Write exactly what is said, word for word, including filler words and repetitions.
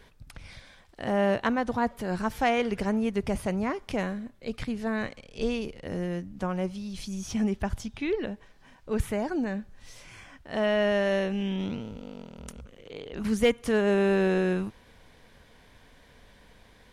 Euh, à ma droite, Raphaël Granier de Cassagnac, écrivain et euh, dans la vie physicien des particules au CERN. Euh, vous êtes... Euh,